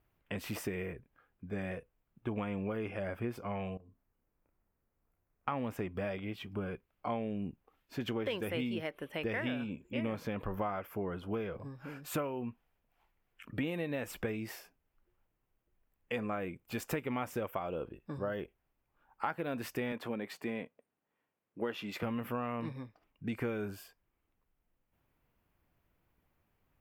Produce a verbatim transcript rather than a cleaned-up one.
and she said that Dwayne Wade have his own, I don't want to say baggage, but own situations Things that, that he, he had to take that care he, of. you yeah. know what I'm saying, provide for as well. Mm-hmm. So being in that space and like just taking myself out of it, mm-hmm. right? I could understand to an extent where she's coming from mm-hmm. because